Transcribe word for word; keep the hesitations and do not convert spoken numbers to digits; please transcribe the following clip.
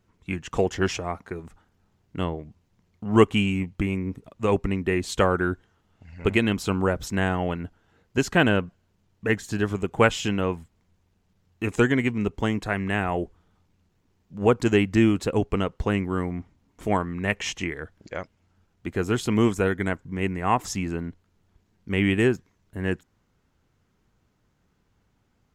huge culture shock of no rookie being the opening day starter, mm-hmm. but getting him some reps now. And this kind of begs to differ the question of if they're going to give him the playing time now, what do they do to open up playing room for him next year? Yeah. Because there's some moves that are going to have to be made in the offseason. Maybe it is. And it,